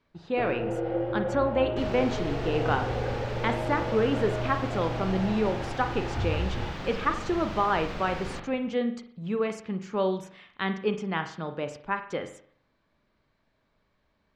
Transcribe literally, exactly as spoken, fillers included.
hearings until they eventually gave up. As S A P raises capital from the New York Stock Exchange, it has to abide by the stringent U S controls and international best practice.